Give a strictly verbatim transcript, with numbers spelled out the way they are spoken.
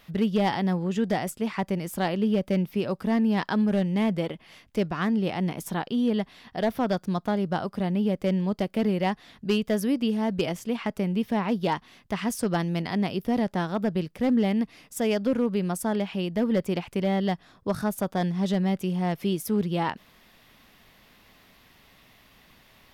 برية أن وجود أسلحة إسرائيلية في أوكرانيا أمر نادر، تبعا لأن إسرائيل رفضت مطالب أوكرانية متكررة بتزويدها بأسلحة دفاعية، تحسبا من أن إثارة غضب الكرملين سيضر بمصالح دولة الاحتلال وخاصة هجماتها في سوريا.